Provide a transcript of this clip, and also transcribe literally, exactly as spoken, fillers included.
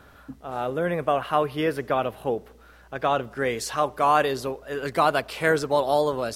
uh, learning about how He is a God of hope, a God of grace, how God is a, a God that cares about all of us.